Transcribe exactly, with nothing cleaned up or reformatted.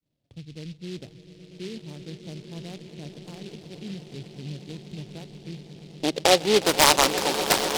Präsident Söder: B H gestern fordert, dass alle Ukraine-Flüchtlinge bloß noch Platz Asylbewerbern